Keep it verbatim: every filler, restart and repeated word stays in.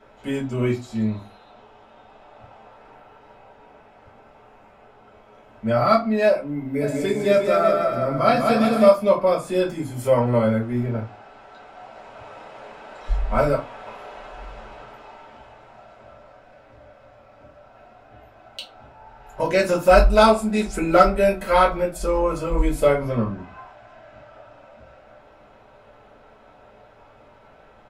B durchziehen. Wir haben ja, wir sind ja da, man weiß ja nicht, was noch passiert die Saison, Leute, wie gesagt. Also. Okay, zurzeit laufen die Flanken gerade nicht so, so wie ich sagen soll.